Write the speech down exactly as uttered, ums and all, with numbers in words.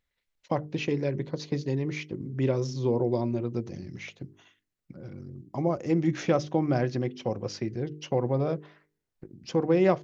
Farklı şeyler birkaç kez denemiştim. Biraz zor olanları da denemiştim. Ee, Ama en büyük fiyaskom mercimek çorbasıydı. Çorbada çorbayı